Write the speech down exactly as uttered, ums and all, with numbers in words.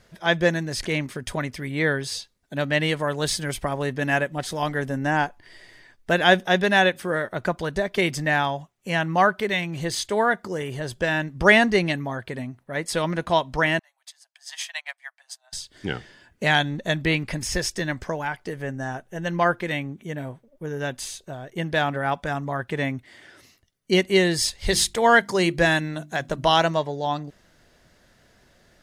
I've been in this game for twenty-three years. I know many of our listeners probably have been at it much longer than that, but I've I've been at it for a couple of decades now. And marketing historically has been branding and marketing, right? So I'm going to call it branding, which is the positioning of your business, yeah, and and being consistent and proactive in that. And then marketing, you know, whether that's uh, inbound or outbound marketing, it is historically been at the bottom of a long